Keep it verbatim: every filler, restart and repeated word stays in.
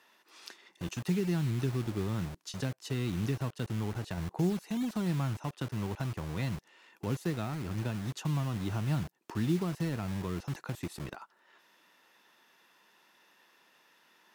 주택에 대한 임대소득은 지자체에 임대사업자 등록을 하지 않고 세무서에만 사업자 등록을 한 경우엔 월세가 연간 이천만 원 이하면 분리과세라는 걸 선택할 수 있습니다.